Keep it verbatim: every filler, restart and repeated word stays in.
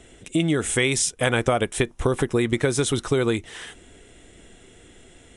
in your face, and I thought it fit perfectly because this was clearly